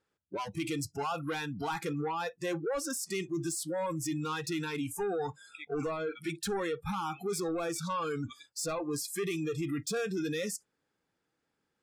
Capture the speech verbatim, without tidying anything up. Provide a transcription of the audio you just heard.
While Pickett's blood ran black and white, there was a stint with the Swans in nineteen eighty-four, although Victoria Park was always home, so it was fitting that he'd return to the nest